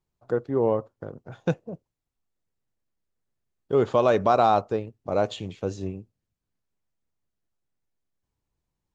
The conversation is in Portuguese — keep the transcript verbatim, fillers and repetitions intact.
Crepioca, cara. Eu ia falar aí, barato, hein? Baratinho de fazer, hein?